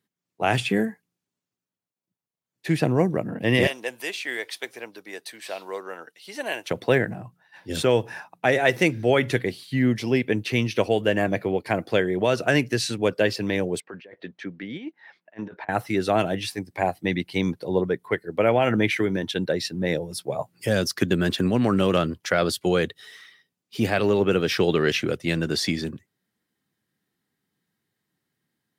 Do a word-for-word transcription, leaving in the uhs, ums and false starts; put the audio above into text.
last year, Tucson Roadrunner. And, yeah. and and this year you expected him to be a Tucson Roadrunner. He's an N H L player now. Yeah. So I, I think Boyd took a huge leap and changed the whole dynamic of what kind of player he was. I think this is what Dyson Mayo was projected to be and the path he is on. I just think the path maybe came a little bit quicker, but I wanted to make sure we mentioned Dyson Mayo as well. Yeah, it's good to mention. One more note on Travis Boyd. He had a little bit of a shoulder issue at the end of the season.